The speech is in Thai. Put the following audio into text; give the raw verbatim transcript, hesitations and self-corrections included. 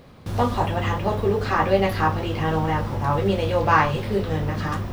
ต้องขอโทษทานโทษคุณลูกค้าด้วยนะคะพอดีทางโรงแรมของเราไม่มีนโยบายให้คืนเงินนะคะ